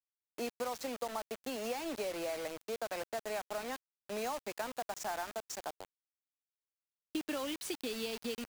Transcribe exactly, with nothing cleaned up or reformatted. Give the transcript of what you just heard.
Οι προσυμπτωματικοί, οι έγκαιροι έλεγχοι τα τελευταία τρία χρόνια μειώθηκαν κατά σαράντα τοις εκατό. Η πρόληψη και η έγκαιρη